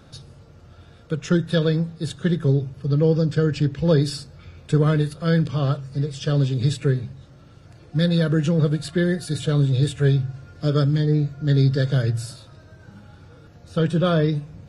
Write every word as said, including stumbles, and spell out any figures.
But truth-telling is critical for the Northern Territory Police to own its own part in its challenging history. Many Aboriginal have experienced this challenging history over many, many decades. So today,